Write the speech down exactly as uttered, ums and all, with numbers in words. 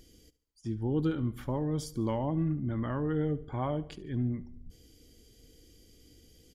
Sie wurde im Forest Lawn Memorial Park in